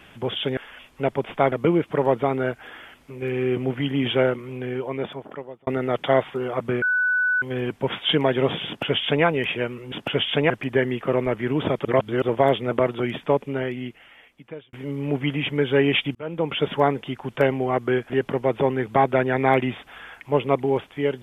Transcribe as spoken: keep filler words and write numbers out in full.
obostrzenia na podstawie były wprowadzane, mówili, że one są wprowadzone na czas, aby powstrzymać rozprzestrzenianie się, rozprzestrzenianie epidemii koronawirusa. To bardzo ważne, bardzo istotne i, i też mówiliśmy, że jeśli będą przesłanki ku temu, aby w prowadzonych badań, analiz można było stwierdzić,